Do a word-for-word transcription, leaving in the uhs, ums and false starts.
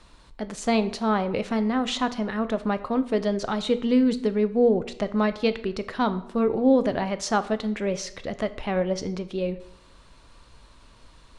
At the same time, if I now shut him out of my confidence, I should lose the reward that might yet be to come for all that I had suffered and risked at that perilous interview.